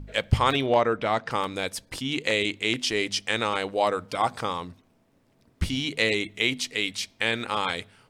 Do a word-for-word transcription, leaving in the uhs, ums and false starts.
at Pahhni Water dot com. That's P A H H N I water dot com. P A H H N I